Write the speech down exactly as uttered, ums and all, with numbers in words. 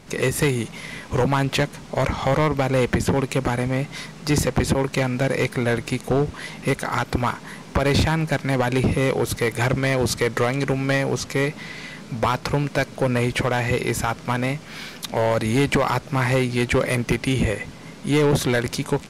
ऐसे ही रोमांचक और हॉरर वाले एपिसोड के बारे में, जिस एपिसोड के अंदर एक लड़की को एक आत्मा परेशान करने वाली है, उसके घर में, उसके ड्राइंग रूम में, उसके बाथरूम तक को नहीं छोड़ा है इस आत्मा ने। और ये जो आत्मा है, ये जो एंटिटी है, ये उस लड़की को